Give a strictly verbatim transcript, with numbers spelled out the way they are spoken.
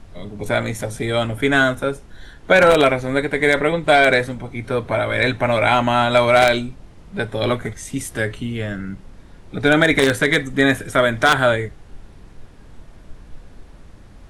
o sea, administración o finanzas. Pero la razón de que te quería preguntar es un poquito para ver el panorama laboral de todo lo que existe aquí en Latinoamérica. Yo sé que tú tienes esa ventaja de